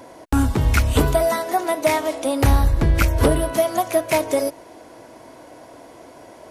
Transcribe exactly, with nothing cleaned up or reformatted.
හිතලංගම දැවටෙනා හුරු පෙමක පැතල